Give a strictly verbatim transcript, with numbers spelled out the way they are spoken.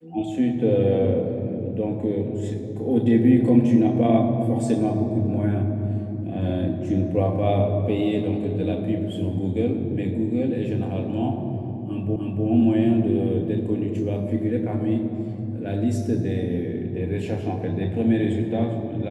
Ensuite, euh, donc, euh, c'est- au début, comme tu n'as pas forcément beaucoup de moyens, euh, tu ne pourras pas payer donc, de la pub sur Google, mais Google est généralement un bon, un bon moyen de- d'être connu. Tu vas figurer parmi la liste des, des recherches, en fait, des premiers résultats.